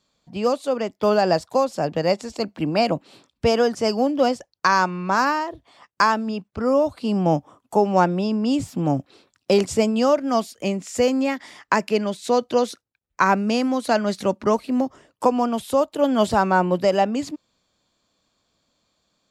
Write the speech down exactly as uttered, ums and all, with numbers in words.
Dios sobre todas las cosas, ¿verdad? Ese es el primero. Pero el segundo es amar a mi prójimo como a mí mismo. El Señor nos enseña a que nosotros amemos a nuestro prójimo como nosotros nos amamos. De la misma